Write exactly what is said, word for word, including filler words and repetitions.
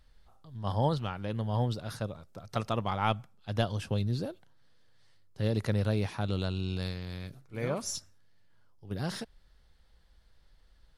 ماهومز، مع لانه ماهومز اخر ثلاث اربع العاب اداؤه شوي نزل، تهيألي كان يريح حاله للبلاي اوف، وبالاخر